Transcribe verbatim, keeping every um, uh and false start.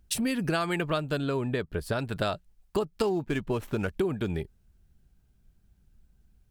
కశ్మీర్ గ్రామీణ ప్రాంతంలో ఉండే ప్రశాంతత కొత్త ఊపిరి పోస్తున్నట్టు ఉంటుంది.